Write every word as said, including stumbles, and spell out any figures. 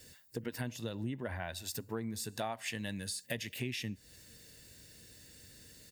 the potential that Libra has is to bring this adoption and this education